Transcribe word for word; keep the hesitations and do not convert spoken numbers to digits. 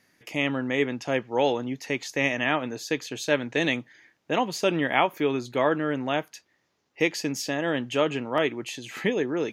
Cameron Maybin type role and you take Stanton out in the sixth or seventh inning, then all of a sudden your outfield is Gardner in left, Hicks in center, and Judge in right, which is really, really